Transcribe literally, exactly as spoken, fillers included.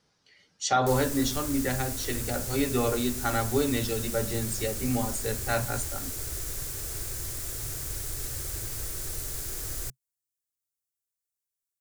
شواهد نشان می‌دهد شرکت‌های دارای تنوع نژادی و جنسیتی مؤثرتر هستند.